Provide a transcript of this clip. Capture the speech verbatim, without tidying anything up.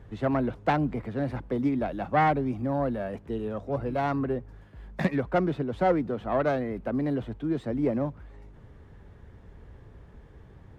se llaman los tanques, que son esas películas, las Barbies, ¿no? La, este, los Juegos del Hambre, los cambios en los hábitos, ahora eh, también en los estudios salía, ¿no?